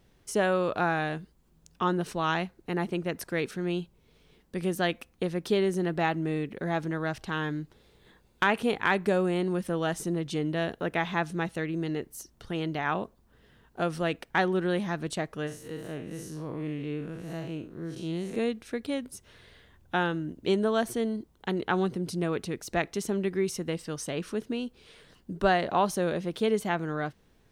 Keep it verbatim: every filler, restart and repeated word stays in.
so uh, on the fly, and I think that's great for me because, like, if a kid is in a bad mood or having a rough time, I can I go in with a lesson agenda. Like, I have my thirty minutes planned out of, like, I literally have a checklist. Good for kids. Um, in the lesson, I, I want them to know what to expect to some degree so they feel safe with me. But also, if a kid is having a rough